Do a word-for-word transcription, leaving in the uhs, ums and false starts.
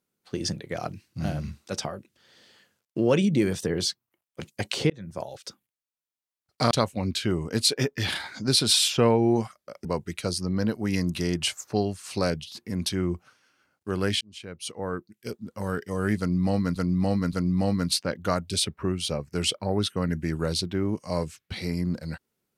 pleasing to God. Mm. Um, that's hard. What do you do if there's like a kid involved? A tough one too. It's it, this is so about because the minute we engage full fledged into relationships or or or even moments and moments and moments that God disapproves of, there's always going to be residue of pain and